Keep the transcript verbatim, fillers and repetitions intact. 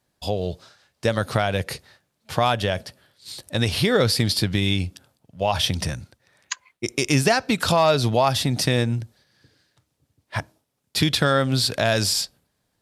whole Democratic project. And the hero seems to be Washington. Is that because Washington, two terms as